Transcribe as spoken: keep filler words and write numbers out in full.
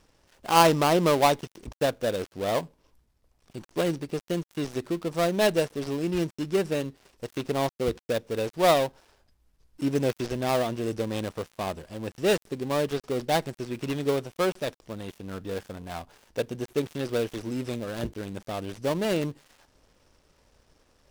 I, Maimah, why to accept that as well? He explains because since she's the Kukavai Medes, there's a leniency given that she can also accept it as well, even though she's a Nara under the domain of her father. And with this, the Gemara just goes back and says we could even go with the first explanation of Rabbi Yochanan now, that the distinction is whether she's leaving or entering the father's domain.